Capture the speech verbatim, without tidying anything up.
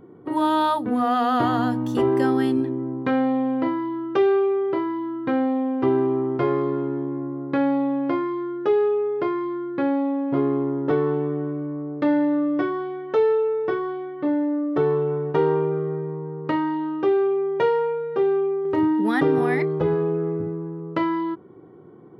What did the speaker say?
Whoa, whoa, keep going. One more.